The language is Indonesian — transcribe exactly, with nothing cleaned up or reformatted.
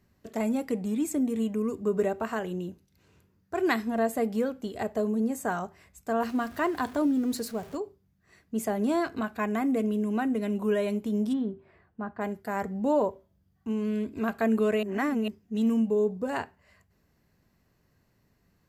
Bertanya ke diri sendiri dulu beberapa hal ini. Pernah ngerasa guilty atau menyesal setelah makan atau minum sesuatu? Misalnya makanan dan minuman dengan gula yang tinggi, makan karbo, hmm, makan gorengan, minum boba.